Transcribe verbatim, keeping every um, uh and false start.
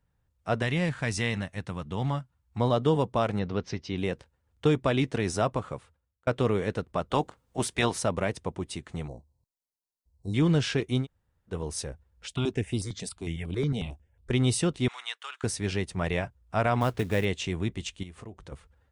одаряя хозяина этого дома, молодого парня двадцати лет, той палитрой запахов, которую этот поток успел собрать по пути к нему. Юноша и не догадывался, что это физическое явление принесет ему не только свежесть моря, ароматы горячей выпечки и фруктов,